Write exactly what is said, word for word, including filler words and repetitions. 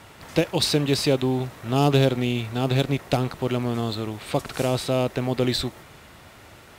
T osemdesiat, nádherný, nádherný tank podľa môjho názoru. Fakt krása, tie modely sú